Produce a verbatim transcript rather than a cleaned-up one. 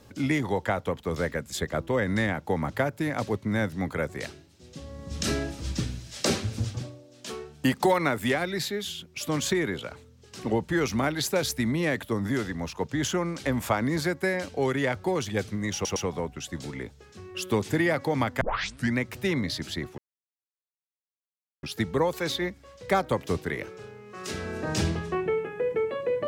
λίγο κάτω από το δέκα τοις εκατό, εννέα κόμμα κάτι από τη Νέα Δημοκρατία. Εικόνα διάλυσης στον ΣΥΡΙΖΑ, ο οποίος μάλιστα στη μία εκ των δύο δημοσκοπήσεων εμφανίζεται οριακός για την είσοδό του στη Βουλή. Στο τρία κόμμα κάτι την εκτίμηση ψήφου. Στην πρόθεση κάτω από το τρία.